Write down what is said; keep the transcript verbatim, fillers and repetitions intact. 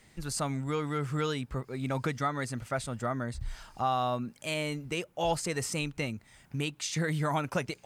with some really, really, really, you know, good drummers and professional drummers, um, and they all say the same thing: make sure you're on click. They